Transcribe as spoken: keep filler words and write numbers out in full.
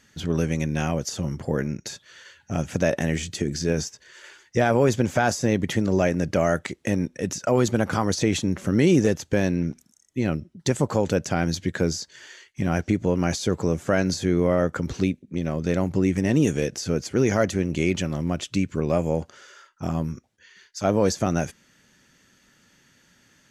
we're living in now, it's so important uh, for that energy to exist. Yeah, I've always been fascinated between the light and the dark. And it's always been a conversation for me that's been, you know, difficult at times because, you know, I have people in my circle of friends who are complete, you know, they don't believe in any of it. So it's really hard to engage on a much deeper level. Um, so I've always found that